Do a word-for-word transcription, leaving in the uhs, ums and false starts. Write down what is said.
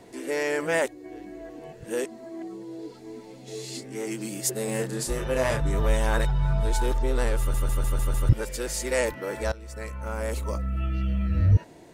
You hear me? Hey. Yeah, you be staying just sit but happy away on it. Let's just be like, let's just see that, boy. Y'all stay, alright, what?